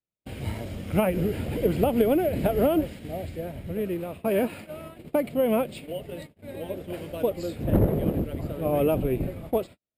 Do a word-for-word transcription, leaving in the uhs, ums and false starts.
Great, it was lovely, wasn't it, that run? Nice, yeah. Really nice. Oh yeah, thank you very much. What does, what does Wolverhampton Blue ten? Oh, lovely. What's